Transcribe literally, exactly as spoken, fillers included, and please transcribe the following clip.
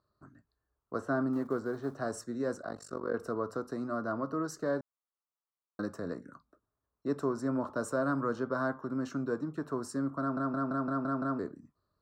واسه همین یه گزارش تصویری از عکس‌ها و ارتباطات این آدما درست کردیم تلگرام. یه توضیح مختصر هم راجع به هر کدومشون دادیم که توصیه میکنم اونم اونم اونم اونم ببینید.